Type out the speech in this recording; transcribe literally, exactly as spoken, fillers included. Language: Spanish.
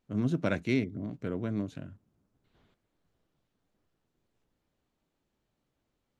Pues no sé para qué, ¿no? Pero bueno, o sea,